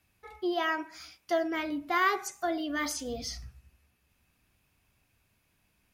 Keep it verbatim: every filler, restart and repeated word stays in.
i amb tonalitats olivàcies.